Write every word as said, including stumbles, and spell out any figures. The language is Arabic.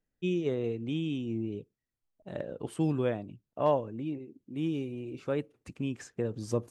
ليه ليه آه، اصوله يعني اه ليه ليه شويه تكنيكس كده بالظبط.